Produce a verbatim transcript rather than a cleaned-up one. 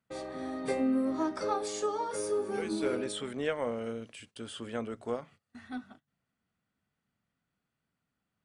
Plus, euh, les souvenirs, euh, tu te souviens de quoi?